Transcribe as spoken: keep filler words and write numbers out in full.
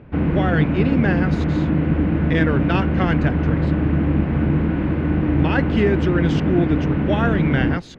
requiring any masks and are not contact tracing. My kids are in a school that's requiring masks